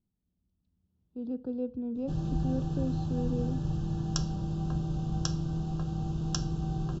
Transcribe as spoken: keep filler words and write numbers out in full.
Великолепный век, четвертая серия.